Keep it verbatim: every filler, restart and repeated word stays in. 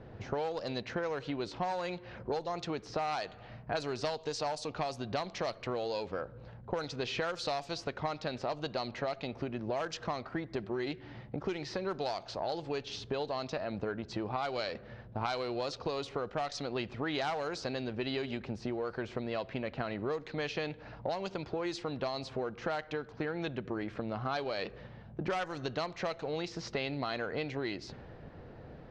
control and the trailer he was hauling rolled onto its side. As a result, this also caused the dump truck to roll over. According to the sheriff's office, the contents of the dump truck included large concrete debris, including cinder blocks, all of which spilled onto M thirty-two highway. The highway was closed for approximately three hours, and in the video you can see workers from the Alpena County Road Commission, along with employees from Don's Ford Tractor, clearing the debris from the highway. The driver of the dump truck only sustained minor injuries.